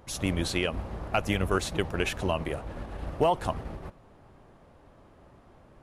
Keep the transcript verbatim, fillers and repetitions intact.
Museum at the University of British Columbia. Welcome.